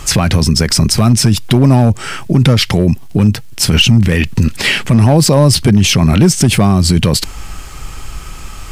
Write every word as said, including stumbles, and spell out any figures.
zweitausendsechsundzwanzig Donau unter Strom und zwischen Welten. Von Haus aus bin ich Journalist. Ich war Südost